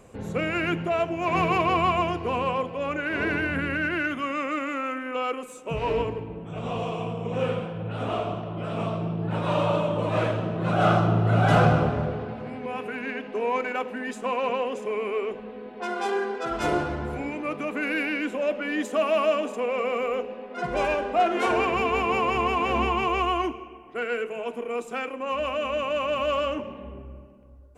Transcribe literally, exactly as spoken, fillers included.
C'est à moi d'ordonner de leur sort. Vous m'avez donné la puissance, vous me devez obéissance. Compagnons, j'ai votre serment.